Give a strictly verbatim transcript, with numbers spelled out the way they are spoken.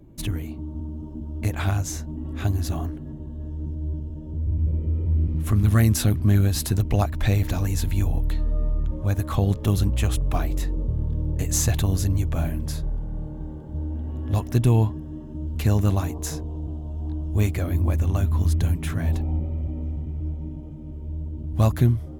History. It has hangers-on. From the rain-soaked moors to the black-paved alleys of York, where the cold doesn't just bite, it settles in your bones. Lock the door, kill the lights. We're going where the locals don't tread. Welcome